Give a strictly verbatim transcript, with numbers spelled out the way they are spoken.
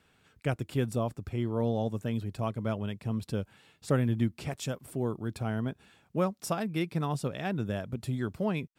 got the kids off the payroll, all the things we talk about when it comes to starting to do catch up for retirement. Well, side gig can also add to that. But to your point,